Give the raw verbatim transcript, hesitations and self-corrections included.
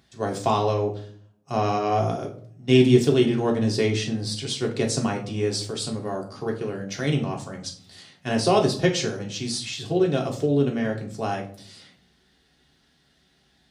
where I follow uh, Navy-affiliated organizations to sort of get some ideas for some of our curricular and training offerings. And I saw this picture, and she's she's holding a, a folded American flag.